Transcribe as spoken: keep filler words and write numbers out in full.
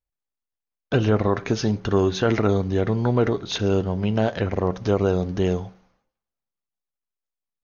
El error que se introduce al redondear un número se denomina error de redondeo.